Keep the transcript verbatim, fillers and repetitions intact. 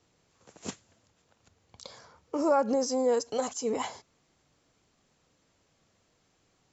ладно извиняюсь на тебя